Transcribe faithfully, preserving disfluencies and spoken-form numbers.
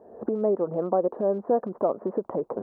has been made on him by the turn circumstances have taken.